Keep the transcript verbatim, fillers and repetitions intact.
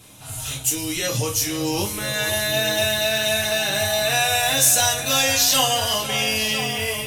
توی هجوم سنگای شامی